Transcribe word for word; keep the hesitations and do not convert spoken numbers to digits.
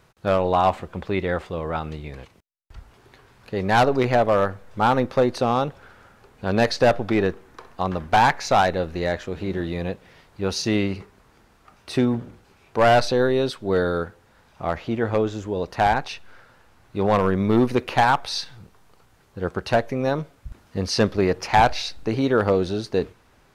that will allow for complete airflow around the unit. Okay, now that we have our mounting plates on, our next step will be to, on the back side of the actual heater unit, you'll see two brass areas where our heater hoses will attach. You'll want to remove the caps that are protecting them and simply attach the heater hoses that